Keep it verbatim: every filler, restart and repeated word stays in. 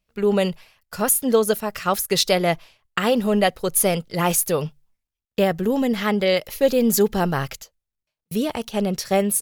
Blumen, kostenlose Verkaufsgestelle, hundert Prozent Leistung. Der Blumenhandel für den Supermarkt. Wir erkennen Trends